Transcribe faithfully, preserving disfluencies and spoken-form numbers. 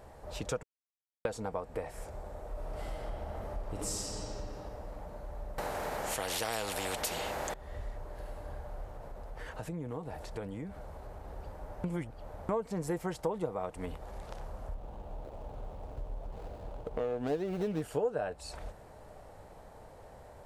She taught me a lesson about death. It's fragile beauty. I think you know that, don't you? We've known since they first told you about me. Or maybe even before that.